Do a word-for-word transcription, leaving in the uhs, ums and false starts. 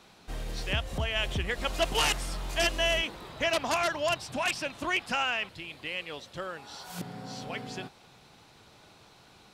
Snap, play action. Here comes the blitz, and they hit him hard once, twice, and three times. Team Daniels turns, swipes it.